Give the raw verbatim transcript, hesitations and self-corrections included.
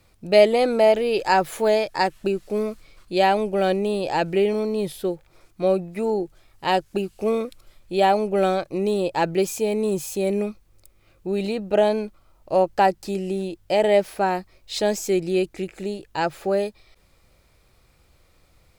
Belem meri afue akpikun yanglan ni ablenu ni so moju akpikun yanglan ni ablesien ni sienu wili bran okakili erefa chancelier krikri afue